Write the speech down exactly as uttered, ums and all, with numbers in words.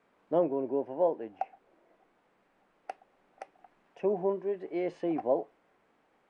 Now I'm going to go for voltage. two hundred A C volt